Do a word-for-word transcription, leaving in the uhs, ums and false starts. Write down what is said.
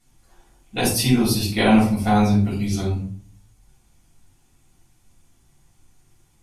Lässt Thilo sich gerne vom Fernsehen berieseln.